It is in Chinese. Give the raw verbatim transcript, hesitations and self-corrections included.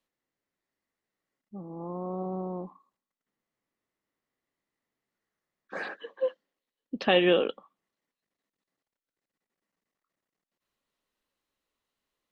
哦，太热了。